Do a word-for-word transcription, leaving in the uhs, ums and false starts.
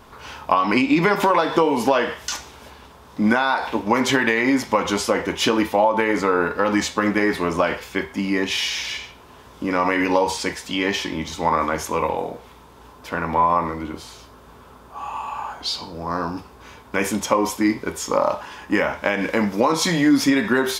Um, even for like those like not winter days, but just like the chilly fall days or early spring days was like fifty-ish, you know, maybe low sixty-ish, and you just want a nice little, turn them on and they're just, oh, it's so warm, nice and toasty. It's uh, yeah, and and once you use heated grips,